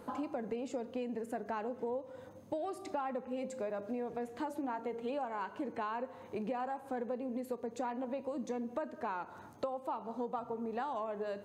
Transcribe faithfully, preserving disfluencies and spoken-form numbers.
साथ ही प्रदेश और केंद्र सरकारों को पोस्ट कार्ड भेजकर अपनी व्यवस्था सुनाते थे और आखिरकार ग्यारह फरवरी उन्नीस सौ पचानवे को जनपद का तोहफा महोबा को मिला और